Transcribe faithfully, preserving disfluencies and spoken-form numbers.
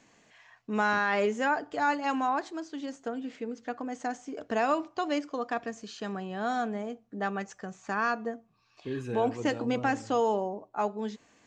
Mas eu- que, olha, é uma ótima sugestão de filmes para começar a para eu talvez colocar para assistir amanhã, né? Dar uma descansada. Pois é, Bom eu que vou você dar me uma. passou alguns